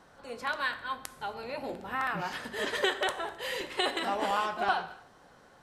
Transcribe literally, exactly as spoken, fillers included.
ตื่นเช้ามาเอ้าเราไม่ห่มผ้าวะเราว่า